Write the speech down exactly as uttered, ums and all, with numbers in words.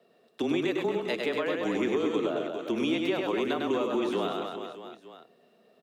তুমি দেখোন একেবাৰে বুঢ়ী হৈ গলা, তুমি এতিয়া হৰিনাম লোৱা গৈ যোৱা।